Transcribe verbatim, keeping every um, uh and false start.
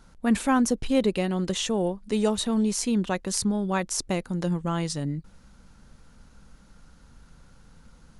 When Franz appeared again on the shore, the yacht only seemed like a small white speck on the horizon.